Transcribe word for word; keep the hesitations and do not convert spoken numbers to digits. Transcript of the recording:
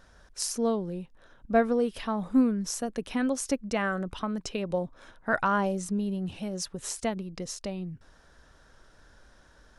Slowly, Beverly Calhoun set the candlestick down upon the table, her eyes meeting his with steady disdain.